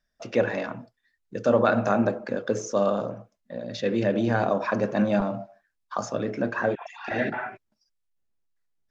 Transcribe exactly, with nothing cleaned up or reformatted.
افتكرها يعني. يا ترى بقى انت عندك قصة شبيهة بيها او حاجة تانية حصلت لك حابب تحكيها؟